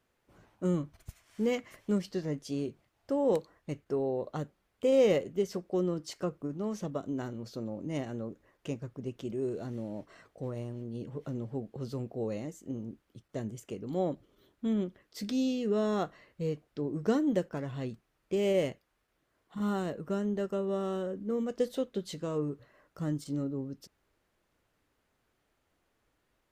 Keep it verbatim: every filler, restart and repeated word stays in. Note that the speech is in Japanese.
うん。ね、の人たちと、えっと、会って、で、そこの近くのサバンナの、そのね、あの、見学できる、あの、公園に、ほあの、ほ保存公園、うん、行ったんですけれども、うん、次は、えっと、ウガンダから入って、はい、ウガンダ側のまたちょっと違う感じの動物。